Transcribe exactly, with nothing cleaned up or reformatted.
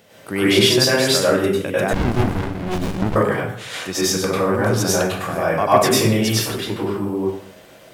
Creation Center started the Adapt program. This is a program designed to provide opportunities for people who